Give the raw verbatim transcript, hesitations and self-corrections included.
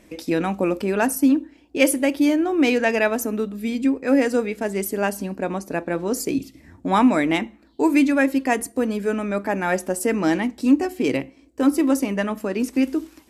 Aqui eu não coloquei o lacinho. E esse daqui, no meio da gravação do vídeo, eu resolvi fazer esse lacinho pra mostrar pra vocês. Um amor, né? O vídeo vai ficar disponível no meu canal esta semana, quinta-feira. Então, se você ainda não for inscrito,